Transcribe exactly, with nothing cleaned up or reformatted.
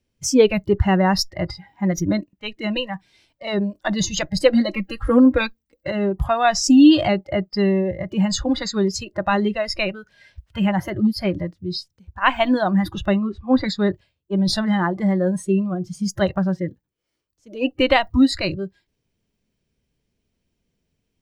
Jeg siger ikke, at det er perverst, at han er til mænd. Det er ikke det, jeg mener. Øhm, og det synes jeg bestemt heller ikke, at det Cronenberg øh, prøver at sige, at, at, øh, at det er hans homoseksualitet, der bare ligger i skabet. Det han har selv udtalt, at hvis det bare handlede om, at han skulle springe ud som homoseksuel, jamen så ville han aldrig have lavet en scene, hvor han til sidst dræber sig selv. Så det er ikke det, der er budskabet.